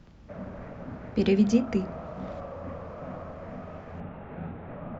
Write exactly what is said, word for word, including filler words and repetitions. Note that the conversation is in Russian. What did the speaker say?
переведи ты